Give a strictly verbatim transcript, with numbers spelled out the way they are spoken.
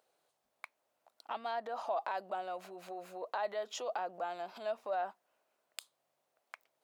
Ame aɖe xɔ agbalẽ vovovo aɖe tso agbalẽxleƒea.